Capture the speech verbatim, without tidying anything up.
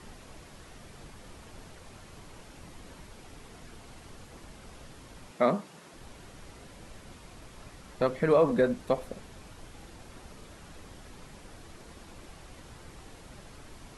اه طب حلو قوي بجد، تحفة.